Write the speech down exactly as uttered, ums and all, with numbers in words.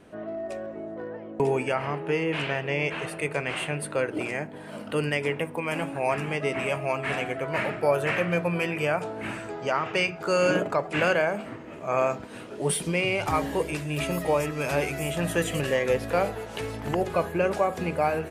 तो यहाँ पे मैंने इसके कनेक्शंस कर दिए हैं। तो नेगेटिव को मैंने हॉर्न में दे दिया, हॉर्न के नेगेटिव में, और पॉजिटिव मेरे को मिल गया। यहाँ पे एक कपलर है, आ, उसमें आपको इग्निशन कॉइल में इग्निशन स्विच मिल जाएगा इसका। वो कपलर को आप निकाल